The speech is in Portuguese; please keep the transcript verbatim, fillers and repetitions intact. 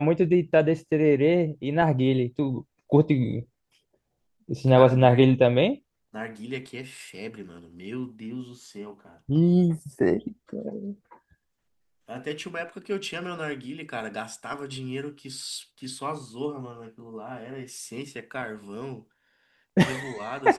muito de Tadesse Tererê e narguilé. Tu curte esse negócio de Cara, narguilé também? narguilha aqui é febre, mano. Meu Deus do céu, cara. Isso, Até tinha uma época que eu tinha meu narguilé, cara. Gastava dinheiro que, s- que só a zorra, mano. Aquilo lá era essência, carvão, revoada.